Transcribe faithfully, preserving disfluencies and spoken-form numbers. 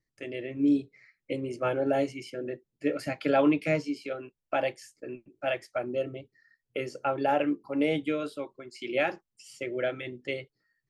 tener en, mi, en mis manos la decisión de, de, o sea, que la única decisión para, ex, para expandirme es hablar con ellos o conciliar, seguramente